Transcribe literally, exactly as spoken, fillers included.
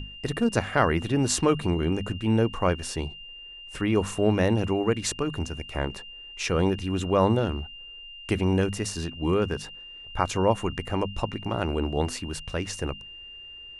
It occurred to Harry that in the smoking room there could be no privacy. Three or four men had already spoken to the Count, showing that he was well known, giving notice, as it were, that Pateroff would become a public man when once he was placed in a...